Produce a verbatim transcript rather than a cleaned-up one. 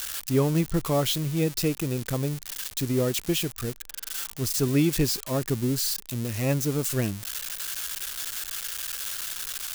The only precaution he had taken in coming to the archbishopric was to leave his arquebuse in the hands of a friend.